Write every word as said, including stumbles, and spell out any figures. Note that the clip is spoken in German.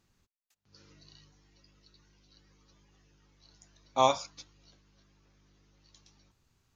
acht